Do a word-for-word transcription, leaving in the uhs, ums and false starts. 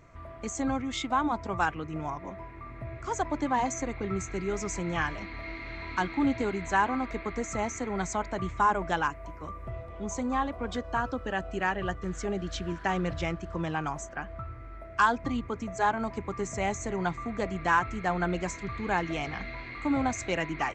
E se non riuscivamo a trovarlo di nuovo? Cosa poteva essere quel misterioso segnale? Alcuni teorizzarono che potesse essere una sorta di faro galattico, un segnale progettato per attirare l'attenzione di civiltà emergenti come la nostra. Altri ipotizzarono che potesse essere una fuga di dati da una megastruttura aliena, come una sfera di Dyson.